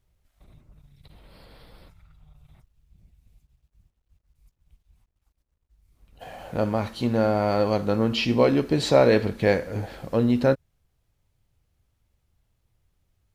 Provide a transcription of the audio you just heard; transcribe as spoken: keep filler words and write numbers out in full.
La macchina, guarda, non ci voglio pensare perché eh, ogni tanto